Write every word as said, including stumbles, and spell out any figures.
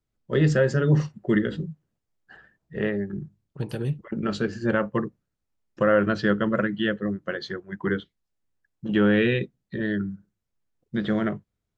Oye, ¿sabes algo curioso? Eh, Cuéntame. bueno, no sé si será por, por haber nacido acá en Barranquilla, pero me pareció muy curioso. Yo he, eh, de hecho, bueno,